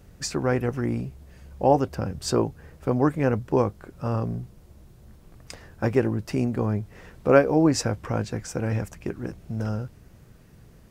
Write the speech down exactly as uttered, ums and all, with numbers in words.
I used to write every, all the time. So if I'm working on a book, um, I get a routine going. But I always have projects that I have to get written. Uh,